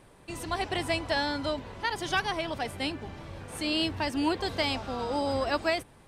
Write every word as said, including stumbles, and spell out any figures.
Cima representando. Cara, você joga Halo faz tempo? Sim, faz muito tempo. O, eu conheci